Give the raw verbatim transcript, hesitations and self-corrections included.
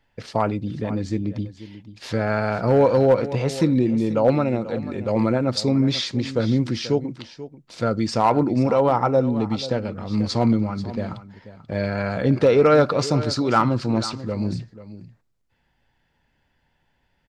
ارفع لي دي، لا نزل لي دي. فهو هو تحس ان إن العملاء العملاء نفسهم مش مش فاهمين في الشغل، فبيصعبوا الامور قوي على اللي بيشتغل، على المصمم وعلى البتاع. آه انت ايه رايك اصلا في سوق العمل في مصر في العموم؟